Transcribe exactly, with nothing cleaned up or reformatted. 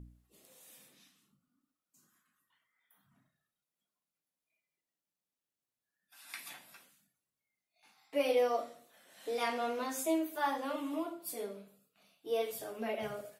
Pero la mamá se enfadó mucho y el sombrero